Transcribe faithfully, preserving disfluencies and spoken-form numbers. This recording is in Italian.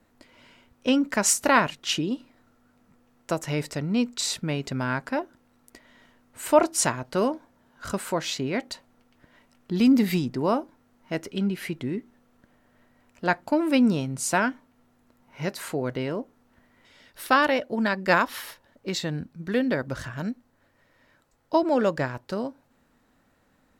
Incastrarci, dat heeft er niets mee te maken. Forzato, geforceerd. L'individuo, het individu. La convenienza, het voordeel. Fare una gaffe is een blunder begaan. Omologato,